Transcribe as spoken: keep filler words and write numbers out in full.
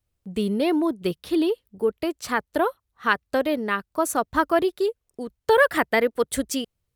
ଦିନେ ମୁଁ ଦେଖିଲି ଗୋଟେ ଛାତ୍ର ହାତରେ ନାକ ସଫା କରିକି ଉତ୍ତର ଖାତାରେ ପୋଛୁଚି!